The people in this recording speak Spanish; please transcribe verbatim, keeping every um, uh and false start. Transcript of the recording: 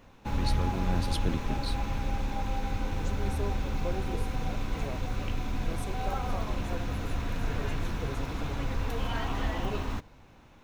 ¿Has visto alguna de esas películas? Yo he visto varios de estos, ¿no? O sea, no soy tan fan de esas películas, pero es interesante como